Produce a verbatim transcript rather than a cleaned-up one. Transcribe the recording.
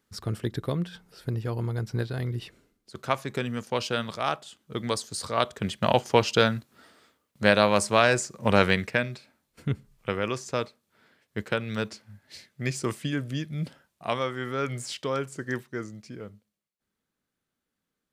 es Konflikte kommt. Das finde ich auch immer ganz nett eigentlich. So Kaffee könnte ich mir vorstellen, Rad, irgendwas fürs Rad könnte ich mir auch vorstellen. Wer da was weiß oder wen kennt hm. oder wer Lust hat. Wir können mit nicht so viel bieten, aber wir werden es stolz repräsentieren.